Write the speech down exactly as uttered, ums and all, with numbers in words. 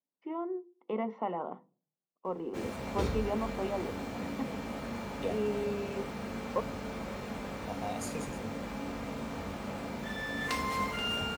Opción era salada, horrible, porque yo no soy alérgica. Ya. Y Ajá, sí, sí, sí.